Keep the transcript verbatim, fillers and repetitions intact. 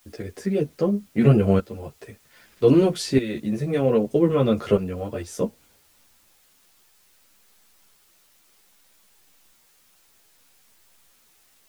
되게 특이했던 이런 영화였던 것 같아. 너는 혹시 인생 영화라고 꼽을 만한 그런 영화가 있어?